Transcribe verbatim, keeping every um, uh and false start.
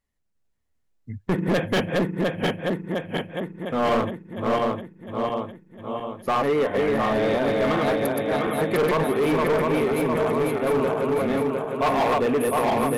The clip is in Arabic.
اه اه اه اه صحيح. ايه انا كمان انا كمان فاكر برضه ايه ايه ايه ايه دولة دولة اقعد الف طبعا